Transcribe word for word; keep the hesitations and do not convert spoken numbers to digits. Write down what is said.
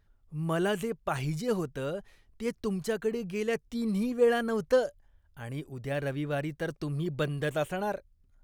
मला जे पाहिजे होतं ते तुमच्याकडे गेल्या तिन्ही वेळा नव्हतं आणि उद्या रविवारी तर तुम्ही बंदच असणार.